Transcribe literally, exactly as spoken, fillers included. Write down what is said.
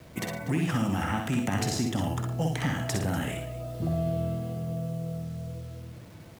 Rehome a happy Battersea dog or cat today.